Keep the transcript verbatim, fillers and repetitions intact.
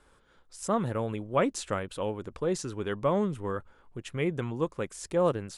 Some had only white stripes all over the places where their bones were, which made them look like skeletons,